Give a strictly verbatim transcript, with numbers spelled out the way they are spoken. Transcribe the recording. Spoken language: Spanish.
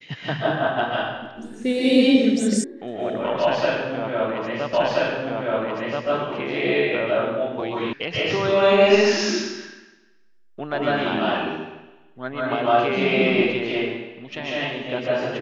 Sí, pues, Uh, bueno, vamos a ver cómo me va con esta, vamos a ver cómo me va con esta, porque te voy a dar un point. Esto es un animal, un animal que, que mucha gente en mi casa, de hecho,